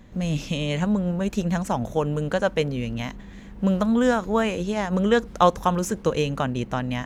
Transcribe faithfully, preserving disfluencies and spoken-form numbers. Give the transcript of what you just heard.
เมย์ถ้ามึงไม่ทิ้งทั้งสองคนมึงก็จะเป็นอยู่อย่างเงี้ยมึงต้องเลือกเว้ยไอ้เหี้ยมึงเลือกเอาความรู้สึกตัวเองก่อนดีตอนเนี้ย